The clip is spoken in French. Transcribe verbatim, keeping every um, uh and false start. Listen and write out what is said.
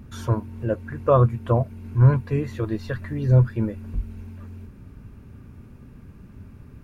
sont, la plupart du temps, montés sur des circuits imprimés.